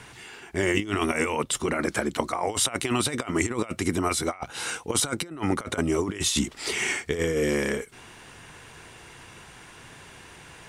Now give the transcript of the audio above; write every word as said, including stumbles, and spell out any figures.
えー、いうのがよう作られたりとか、お酒の世界も広がってきてますが、お酒飲む方には嬉しい。えー